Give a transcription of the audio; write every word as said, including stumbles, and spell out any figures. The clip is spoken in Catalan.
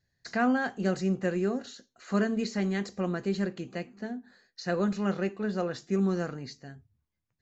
L'escala i els interiors foren dissenyats pel mateix arquitecte segons les regles de l'estil modernista.